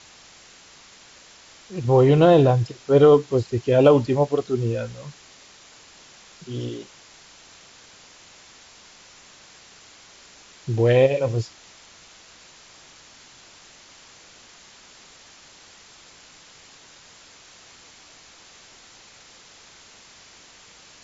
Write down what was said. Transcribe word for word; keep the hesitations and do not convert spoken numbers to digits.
Voy uno adelante, pero pues te queda la última oportunidad, ¿no? Y bueno, pues